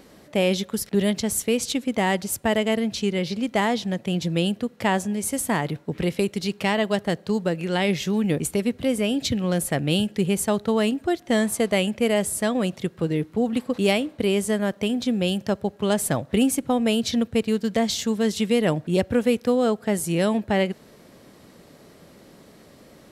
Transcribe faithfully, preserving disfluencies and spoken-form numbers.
estratégicos durante as festividades para garantir agilidade no atendimento, caso necessário. O prefeito de Caraguatatuba, Aguilar Júnior, esteve presente no lançamento e ressaltou a importância da interação entre o poder público e a empresa no atendimento à população, principalmente no período das chuvas de verão, e aproveitou a ocasião para